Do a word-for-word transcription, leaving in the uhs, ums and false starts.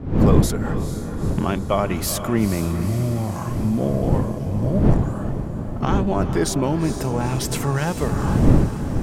Closer. My body screaming more, more, more. I want this moment to last forever.